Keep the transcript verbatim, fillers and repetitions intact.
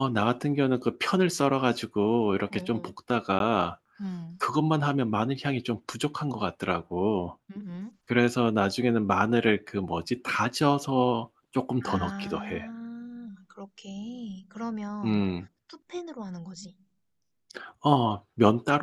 어, 나 같은 경우는 그 편을 썰어가지고 이렇게 좀 오. 볶다가 음. 그것만 하면 마늘 향이 좀 부족한 것 같더라고. 음. 그래서 나중에는 마늘을 그 뭐지, 다져서 조금 더 넣기도 해. 아, 그렇게. 그러면 음, 투펜으로 하는 거지. 어, 면 따로